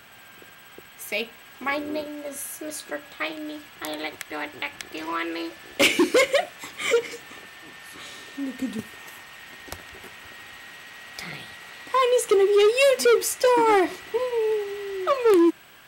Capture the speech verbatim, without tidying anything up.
Say, my name is Mister Tiny. I like to attack you, honey. Look at you. Tiny. Tiny's gonna be a YouTube star.